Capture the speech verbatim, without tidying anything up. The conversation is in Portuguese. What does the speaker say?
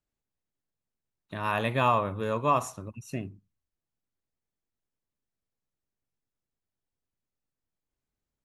Ah, legal, eu gosto, gosto sim.